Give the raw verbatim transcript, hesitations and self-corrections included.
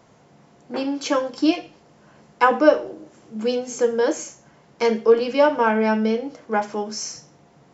Lim Chong Keat Albert Winsemius and Olivia Mariamne Raffles